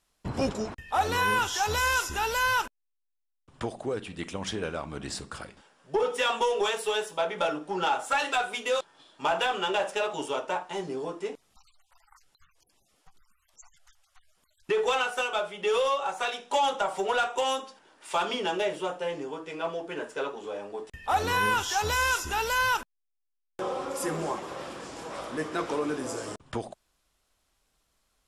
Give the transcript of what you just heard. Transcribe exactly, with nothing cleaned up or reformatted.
Beaucoup. Alerte, alerte, alerte. Pourquoi as-tu déclenché l'alarme des secrets? Botiambongo S O S Babi Balukuna. Saliba vidéo. Madame Nanga Tikala Kozwata un euro te. De quoi na saliba vidéo, a sali compte, a fongo la compte. Famille Nanga Izwata un euro te. Nga mope na Tikala Kozwa yango te. Alerte, alerte, alerte. C'est moi, lieutenant colonel des Aïe. Pourquoi?